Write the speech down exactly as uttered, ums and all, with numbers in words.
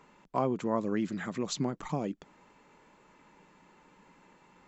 I would rather even have lost my pipe.